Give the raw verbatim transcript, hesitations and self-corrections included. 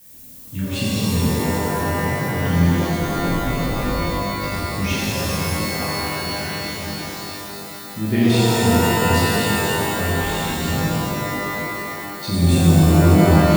유대시대